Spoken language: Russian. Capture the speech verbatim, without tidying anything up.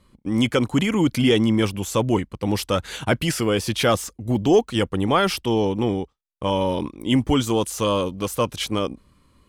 не конкурируют ли они между собой? Потому что, описывая сейчас гудок, я понимаю, что, ну, э, им пользоваться достаточно